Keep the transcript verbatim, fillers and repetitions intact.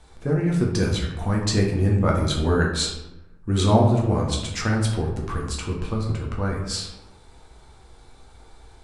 Fairy of the Desert, quite taken in by these words, resolved at once to transport the prince to a pleasanter place.